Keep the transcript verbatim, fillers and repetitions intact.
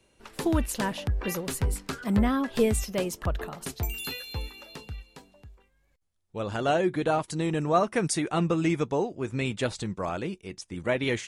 forward slash resources. And now here's today's podcast. Well, hello, good afternoon and welcome to Unbelievable with me, Justin Brierley. It's the radio show